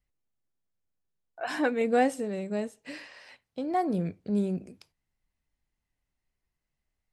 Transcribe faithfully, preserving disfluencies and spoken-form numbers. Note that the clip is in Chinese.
没关系，没关系。诶，那你你